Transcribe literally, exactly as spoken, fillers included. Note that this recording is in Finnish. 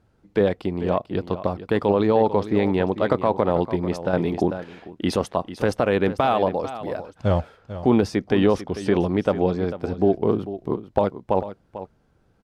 tyyppejäkin ja, ja, ja tota, keikolla oli okosti jengiä, mutta aika kaukana oltiin mistään niin kuin isosta festareiden päälavoista vielä. Joo, joo. Kunnes sitten joskus silloin, mitä vuosia sitten se bu, bu, pal, pal, pal,